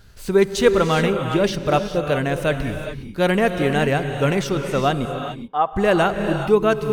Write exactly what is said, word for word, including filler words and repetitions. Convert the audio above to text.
स्वेच्छेप्रमाणे यश प्राप्त करण्यासाठी करण्यात येणाऱ्या गणेशोत्सवानी आपल्याला उद्योगात